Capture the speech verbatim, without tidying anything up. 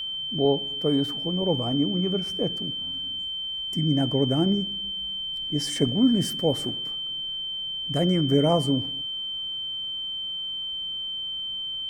bo to jest uhonorowanie uniwersytetu. Tymi nagrodami jest szczególny sposób daniem wyrazu